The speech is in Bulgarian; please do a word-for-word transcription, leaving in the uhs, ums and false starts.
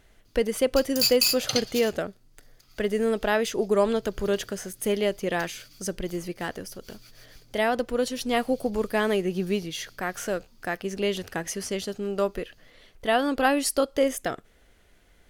петдесет пъти да тестваш хартията, преди да направиш огромната поръчка с целия тираж за предизвикателствата. Трябва да поръчаш няколко буркана и да ги видиш как са, как изглеждат, как се усещат на допир. Трябва да направиш сто теста.